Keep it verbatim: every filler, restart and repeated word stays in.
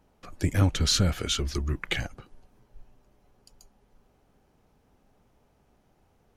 the outer surface of the root cap.